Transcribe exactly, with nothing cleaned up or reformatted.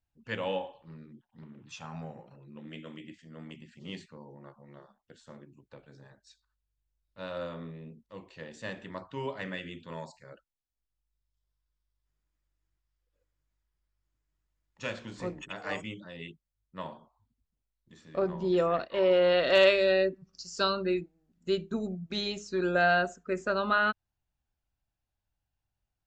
però mh, mh, diciamo non mi, non mi defi- non mi definisco una, una persona di brutta presenza. Ehm, ok, senti, ma tu hai mai vinto un Oscar? Cioè, scusa, sì, hai Oddio. vinto, hai... No, dice di no. Oddio, e, e ci sono dei, dei dubbi sul- su questa domanda.